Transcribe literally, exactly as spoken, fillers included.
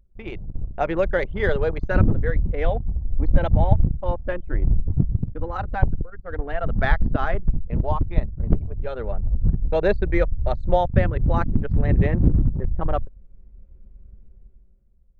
feet. Now, if you look right here, the way we set up in the very tail, we set up all some tall sentries. Because a lot of times the birds are going to land on the back side and walk in and meet with the other one. So this would be a, a small family flock that just landed in. It's coming up